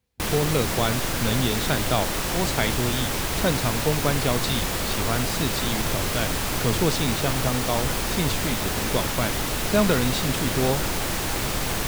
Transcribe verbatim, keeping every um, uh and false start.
颇乐观，能言善道，多才多艺，擅长公关交际，喜欢刺激与挑战，可塑性相当高，兴趣也很广泛。这样的人兴趣多，